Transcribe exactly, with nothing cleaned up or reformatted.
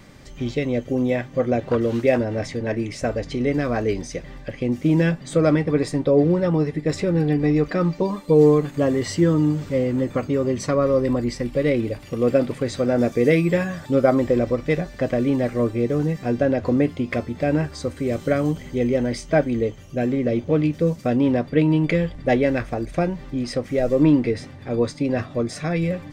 Guillén Acuña por la colombiana nacionalizada chilena Valencia. Argentina solamente presentó una modificación en el mediocampo por la lesión en el partido del sábado de Maricel Pereira. Por lo tanto fue Solana Pereira, nuevamente la portera, Catalina Rogerone, Aldana Cometti capitana, Sofía Brown y Eliana Stabile, Dalila Hipólito, Vanina Preininger, Dayana Falfán y Sofía Domínguez, Agostina Holzheier,